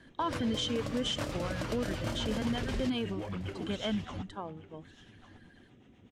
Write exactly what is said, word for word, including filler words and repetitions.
Often as she had wished for and ordered it, she had never been able to get anything tolerable.